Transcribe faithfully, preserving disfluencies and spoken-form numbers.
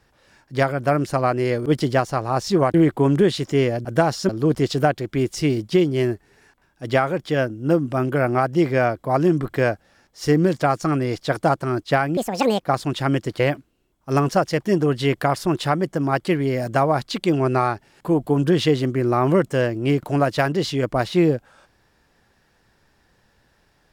Jagar Dharamsala ne which Jasal Hasiwa we Kumdushite Das Luti Chidati Pici Jinin Jagarcha Numbangar Ngadiga Kualimbuka Semil Tatsani Chaktatang Chang Kasson Chamite Alangsa Cheptin Doji Kasson Chamit Machiri Dawa Chicken Wana Ku Kumdushin Bin Lamvert Ni Kongla Chandishi Pashi